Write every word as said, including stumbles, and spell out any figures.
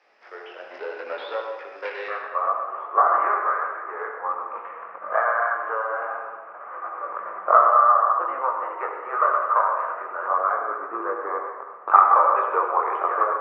First, I need to let myself familiar. A lot of your friends are here. One of them. And, uh, uh, what do you want me to get? You let them call me in a few minutes. All right, would you do that, Jerry? I'll call this bill for you, okay?